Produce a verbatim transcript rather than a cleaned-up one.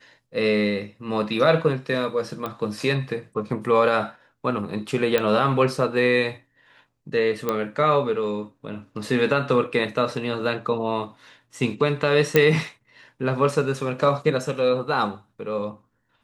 eh, motivar con el tema, puede ser más consciente. Por ejemplo, ahora, bueno, en Chile ya no dan bolsas de, de supermercado, pero bueno, no sirve tanto porque en Estados Unidos dan como cincuenta veces las bolsas de supermercados que nosotros damos, pero